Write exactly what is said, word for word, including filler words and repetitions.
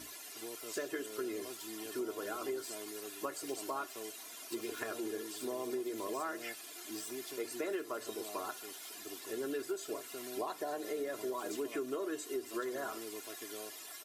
Center is pretty intuitively obvious. Flexible spot, you can have either small, medium, or large. Expanded flexible spot. And then there's this one, lock on A F wide, which you'll notice is grayed out.